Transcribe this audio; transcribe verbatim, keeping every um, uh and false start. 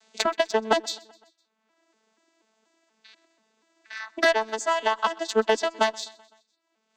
छोटा चम्मच, गरम मसाला आधा छोटा चम्मच।